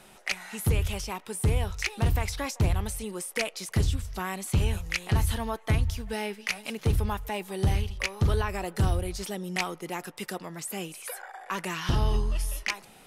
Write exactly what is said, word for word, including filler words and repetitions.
He said cash out Pazelle. Matter of fact, scratch that, I'ma send you a stack just cause you fine as hell. And I told him, well, thank you, baby. Anything for my favorite lady. Well, I gotta go, they just let me know that I could pick up my Mercedes. I got hoes,